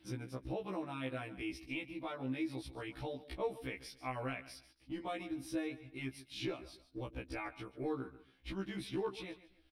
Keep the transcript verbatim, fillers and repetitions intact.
And it's a povidone iodine-based antiviral nasal spray called Cofix R X. You might even say it's just what the doctor ordered to reduce your chance.